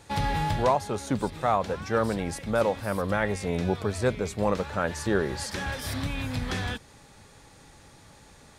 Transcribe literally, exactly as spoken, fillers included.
We're also super proud that Germany's Metal Hammer magazine will present this one-of-a-kind series.